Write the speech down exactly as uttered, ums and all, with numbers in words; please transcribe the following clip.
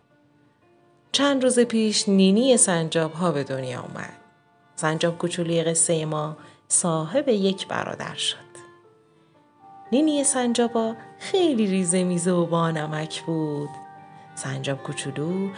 چند روز پیش نینی سنجاب ها به دنیا اومد. سنجاب کوچولی قصه ما صاحب یک برادر شد. نینی سنجابا خیلی ریزه میزه و با نمک بود. سنجاب کوچولو